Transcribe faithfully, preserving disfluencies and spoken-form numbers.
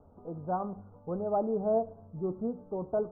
exam होने वाली है, जो कि टोटल